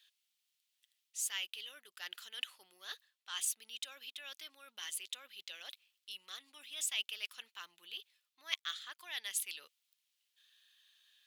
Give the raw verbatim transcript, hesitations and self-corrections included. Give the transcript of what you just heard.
চাইকেলৰ দোকানখনত সোমোৱা পাঁচ মিনিটৰ ভিতৰতে মোৰ বাজেটৰ ভিতৰত ইমান বঢ়িয়া চাইকেল এখন পাম বুলি মই আশা কৰা নাছিলোঁ।